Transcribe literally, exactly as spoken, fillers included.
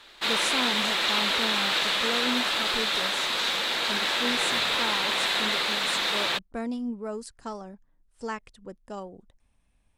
The sun had gone down, a glowing copper disk, and the fleecy clouds in the east were a burning rose color, flecked with gold.